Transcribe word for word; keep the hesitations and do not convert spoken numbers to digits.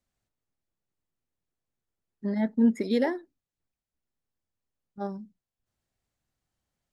انها تكون تقيلة. اه.